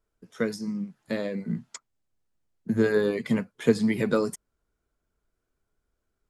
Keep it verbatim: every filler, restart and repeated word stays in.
the prison, um, the kind of prison rehabilitation